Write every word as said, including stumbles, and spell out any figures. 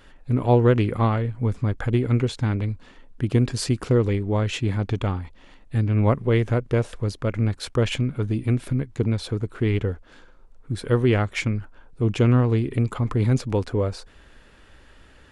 and already I, with my petty understanding, begin to see clearly why she had to die, and in what way that death was but an expression of the infinite goodness of the Creator, whose every action, though generally incomprehensible to us,